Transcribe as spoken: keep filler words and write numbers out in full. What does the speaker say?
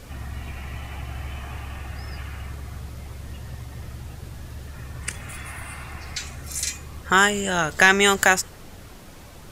Aí, ó, caminhão caçando.